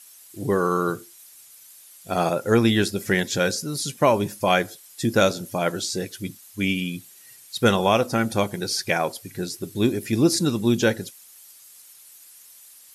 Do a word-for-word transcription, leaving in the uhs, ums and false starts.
were uh, early years of the franchise. This is probably five, two thousand five or six. We we spent a lot of time talking to scouts because the Blue. If you listen to the Blue Jackets